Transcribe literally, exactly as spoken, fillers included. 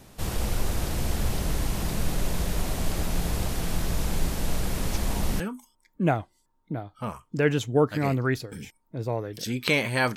No, no. Huh. They're just working okay. on the research. That's all they do. So you can't have